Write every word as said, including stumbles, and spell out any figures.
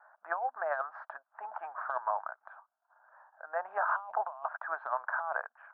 The old man stood thinking for a moment, and then he hobbled off to his own cottage.